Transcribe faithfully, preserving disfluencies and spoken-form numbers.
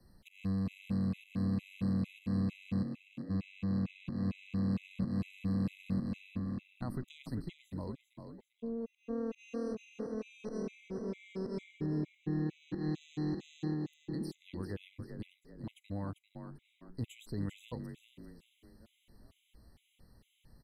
Now for testing mode. We're getting, we're getting much more, more interesting results.